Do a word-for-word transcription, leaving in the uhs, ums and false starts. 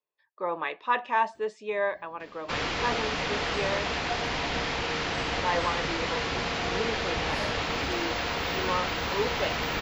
grow my podcast this year. I want to grow my presence this year. I want to be able to communicate better, to be more open